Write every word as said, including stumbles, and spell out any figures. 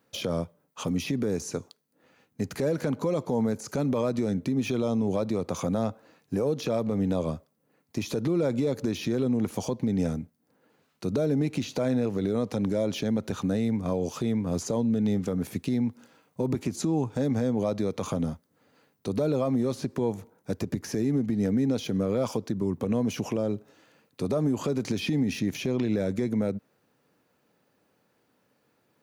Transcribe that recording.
שעה חמישי בעשר. נתקהל כאן כל הקומץ, כאן ברדיו האינטימי שלנו, רדיו התחנה, לעוד שעה במנהרה. תשתדלו להגיע כדי שיהיה לנו לפחות מניין. תודה למיקי שטיינר וליונתן גל שהם הטכנאים, האורחים, הסאונדמנים והמפיקים, או בקיצור הם הם רדיו התחנה. תודה לרמי יוסיפוב, הטפיקסאי מבנימינה שמארח אותי באולפנו המשוכלל. תודה מיוחדת לשימי שאפשר לי להגג מה...